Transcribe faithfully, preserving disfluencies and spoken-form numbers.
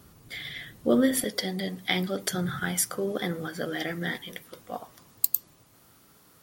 Willis attended Angleton High School and was a letterman in football.